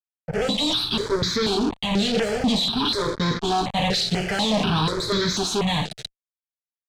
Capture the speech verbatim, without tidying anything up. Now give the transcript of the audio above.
Rossi Consell lliura un discurs al poble per explicar les raons de l'assassinat.